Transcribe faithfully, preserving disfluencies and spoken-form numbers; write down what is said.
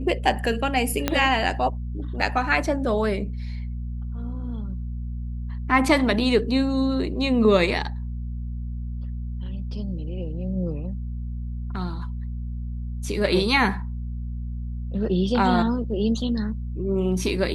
khuyết tật, còn con này sinh ra là đã có đã có hai chân rồi. Ờ, Hai chân mà đi được như như người ạ. hai chân mà đi được như người á. Ờ, chị gợi Ủa, ý nha. gợi ý xem Ờ, nào, gợi ý em xem nào. ừm, chị gợi